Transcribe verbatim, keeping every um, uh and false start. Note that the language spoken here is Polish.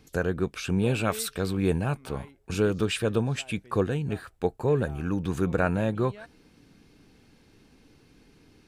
Starego Przymierza wskazuje na to, że do świadomości kolejnych pokoleń ludu wybranego